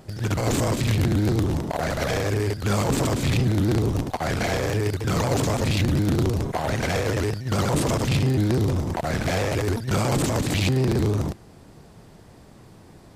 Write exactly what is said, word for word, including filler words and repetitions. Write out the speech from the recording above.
Enough of you, I've had enough of you, I've had enough of you, I've had enough of you, I've had enough of you.